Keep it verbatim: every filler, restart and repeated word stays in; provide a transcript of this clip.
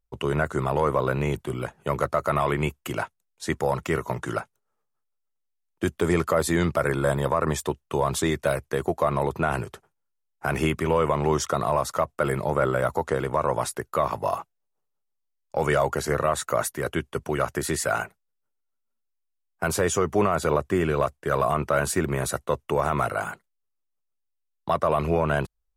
Utui näkymä loivalle niitylle, jonka takana oli Nikkilä, Sipoon kirkonkylä. Tyttö vilkaisi ympärilleen ja varmistuttuaan siitä, ettei kukaan ollut nähnyt. Hän hiipi loivan luiskan alas kappelin ovelle ja kokeili varovasti kahvaa. Ovi aukesi raskaasti ja tyttö pujahti sisään. Hän seisoi punaisella tiililattialla antaen silmiensä tottua hämärään. Matalan huoneen